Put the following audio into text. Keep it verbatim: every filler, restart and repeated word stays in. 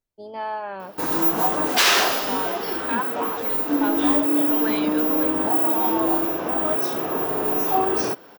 Mina. Ah, não, que eles falam. Eu não lembro, eu não lembro o nome.